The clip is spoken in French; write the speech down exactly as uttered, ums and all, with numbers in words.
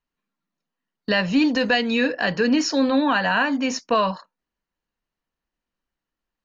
La ville de Bagneux a donné son nom à la halle des sports.